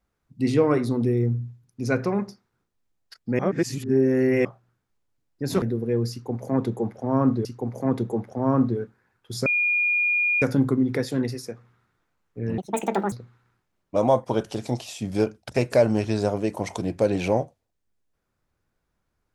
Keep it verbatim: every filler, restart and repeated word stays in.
Des gens, ils ont des, des attentes, mais Ah, mais c'est juste- je- bien sûr, ils devraient aussi comprendre, te comprendre, de- aussi comprendre, te comprendre, de- tout ça. Certaines communications est nécessaire. Euh, Je sais pas ce que toi t'en penses. Bah, moi, pour être quelqu'un qui suis ve- très calme et réservé quand je connais pas les gens,